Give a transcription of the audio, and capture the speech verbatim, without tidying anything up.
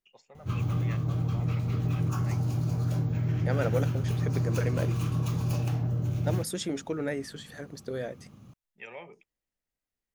اصل انا مش يعني ما بعرفش اكل الجمبري ني. يا عم انا بقول لك مش بتحب الجمبري مقلي. اما السوشي مش كله ني، السوشي في حاجات مستويه عادي. يا راجل.